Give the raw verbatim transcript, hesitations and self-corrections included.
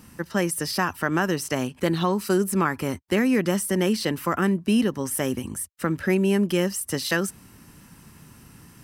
place to shop for Mother's Day than Whole Foods Market. They're your destination for unbeatable savings, from premium gifts to shows.